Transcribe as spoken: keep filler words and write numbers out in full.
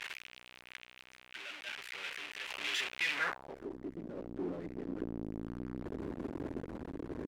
Plantajes florecen entre julio y septiembre.